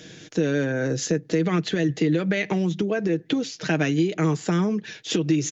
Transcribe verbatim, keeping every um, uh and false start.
euh, cette éventualité-là, ben, on se doit de tous travailler ensemble sur des